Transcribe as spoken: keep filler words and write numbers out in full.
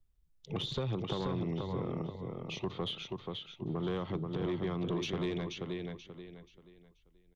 مش سهل طبعا. آه، مشهور فشخ. مشهور فشخ. بل ليا واحد قريبي عنده شاليه هناك.